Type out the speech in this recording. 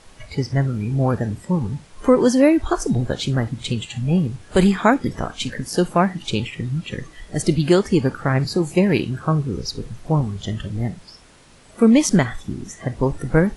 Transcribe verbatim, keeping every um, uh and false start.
his memory more than the former, for it was very possible that she might have changed her name, but he hardly thought she could so far have changed her nature as to be guilty of a crime so very incongruous with her former gentle manners. For Miss Matthews had both the birth